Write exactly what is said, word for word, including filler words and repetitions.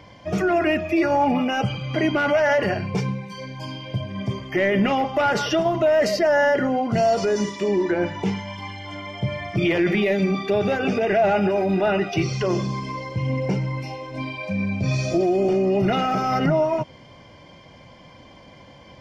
floreció una primavera que no pasó de ser una aventura, y el viento del verano marchitó una